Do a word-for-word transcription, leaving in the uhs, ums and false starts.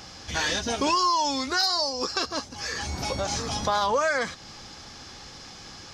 Oh no! Power!